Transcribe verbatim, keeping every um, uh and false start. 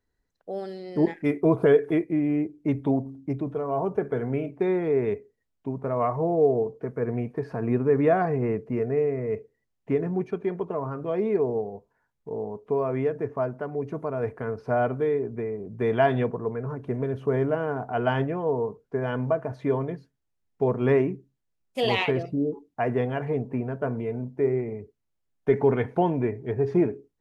Tú- una... y, usted, y, y, y tu, y tu trabajo te permite, tu trabajo te permite salir de viaje, ¿tiene, tienes mucho tiempo trabajando ahí o, o todavía te falta mucho para descansar de, de- del año? Por lo menos aquí en Venezuela al año te dan vacaciones por ley. No sé Claro. si allá en Argentina también te, te corresponde, es decir.